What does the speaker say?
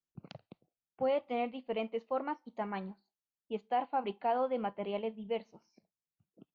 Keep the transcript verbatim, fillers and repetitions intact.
Puede tener diferentes formas y tamaños, y estar fabricado de materiales diversos.